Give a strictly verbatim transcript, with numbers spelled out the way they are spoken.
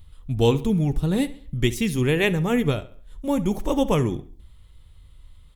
বলটো মোৰ ফালে বেছি জোৰেৰে নামাৰিবা। মই দুখ পাব পাৰোঁ।